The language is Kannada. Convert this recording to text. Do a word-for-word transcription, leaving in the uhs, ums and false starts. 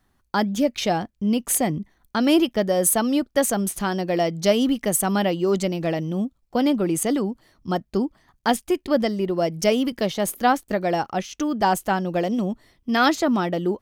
ಅಧ್ಯಕ್ಷ ನಿಕ್ಸನ್ ಅಮೆರಿಕದ ಸಂಯುಕ್ತ ಸಂಸ್ಥಾನಗಳ ಜೈವಿಕ ಸಮರ ಯೋಜನೆಗಳನ್ನು ಕೊನೆಗೊಳಿಸಲು ಮತ್ತು ಅಸ್ತಿತ್ವದಲ್ಲಿರುವ ಜೈವಿಕ ಶಸ್ತ್ರಾಸ್ತ್ರಗಳ ಅಷ್ಟೂ ದಾಸ್ತಾನುಗಳನ್ನು ನಾಶಮಾಡಲು